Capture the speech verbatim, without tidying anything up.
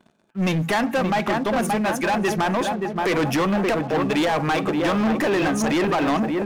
Me encanta, me Michael encanta, Thomas, tiene unas grandes manos, grandes manos, pero yo nunca pero pondría a Michael, yo nunca le lanzaría el balón